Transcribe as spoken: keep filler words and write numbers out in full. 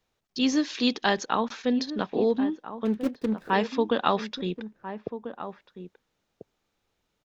Diese flieht als Aufwind nach oben und gibt dem Greifvogel Auftrieb.